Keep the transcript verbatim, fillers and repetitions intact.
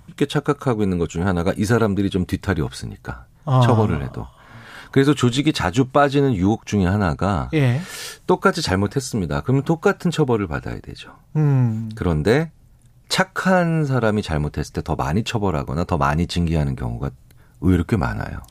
쉽게 착각하고 있는 것 중에 하나가 이 사람들이 좀 뒤탈이 없으니까 아. 처벌을 해도. 그래서 조직이 자주 빠지는 유혹 중에 하나가 예. 똑같이 잘못했습니다. 그러면 똑같은 처벌을 받아야 되죠. 음. 그런데 착한 사람이 잘못했을 때 더 많이 처벌하거나 더 많이 징계하는 경우가 의외로 꽤 많아요.